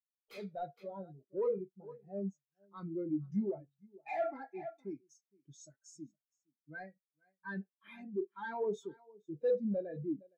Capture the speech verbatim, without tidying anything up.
Get that plan, hold it with my hands. I'm going to do whatever it takes to succeed, right? And I, I also, the third thing that I did,